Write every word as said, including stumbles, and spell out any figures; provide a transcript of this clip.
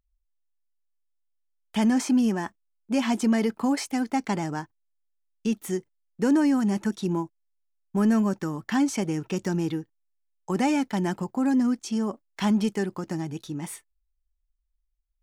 楽しみはで始まるこうした歌からはいつどのような時も物事を感謝で受け止める穏やかな心の内を感じ取ることができます。